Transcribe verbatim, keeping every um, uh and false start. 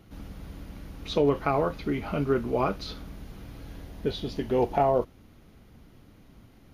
Solar power, three hundred watts. This is the Go Power